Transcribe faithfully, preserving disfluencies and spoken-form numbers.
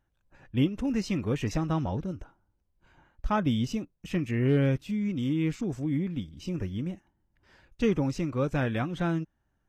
林冲的性格是相当矛盾的，他理性甚至拘泥束缚于理性的一面。这种性格在梁山